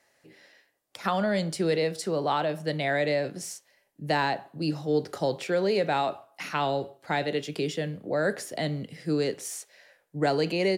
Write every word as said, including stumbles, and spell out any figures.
counterintuitive to a lot of the narratives that we hold culturally about how private education works and who it's relegated